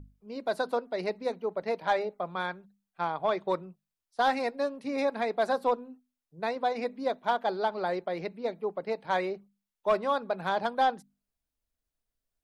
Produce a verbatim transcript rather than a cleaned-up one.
มีประชาชนไปเฮ็ดเวียกอยู่ประเทศไทยประมาณห้าร้อยคนสาเหตุหนึ่งที่เฮ็ดให้ประชาชนในวัยเฮ็ดเวียกพากันลังไหลไปเฮ็ดเวียกอยู่ประเทศไทยก็ย้อนปัญหาทางด้าน